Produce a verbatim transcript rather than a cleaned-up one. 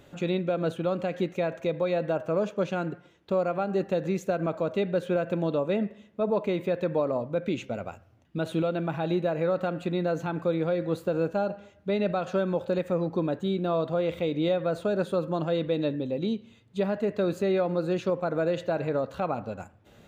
چنین به مسئولان تاکید کرد که باید در تلاش باشند تا روند تدریس در مکاتب به صورت مداوم و با کیفیت بالا به پیش برود. مسئولان محلی در هرات همچنین از همکاری‌های گسترده‌تر بین بخش‌های مختلف حکومتی، نهادهای خیریه و سایر سازمان‌های بین‌المللی جهت توسعه آموزش و پرورش در هرات خبر دادند.